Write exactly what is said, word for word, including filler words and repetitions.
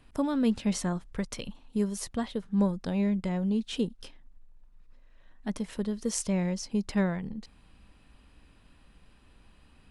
Poma made herself pretty. You have a splash of mud on your downy cheek. At the foot of the stairs he turned.